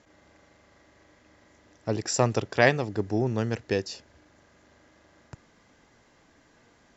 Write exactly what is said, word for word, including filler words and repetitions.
александр крайнов гбу номер пять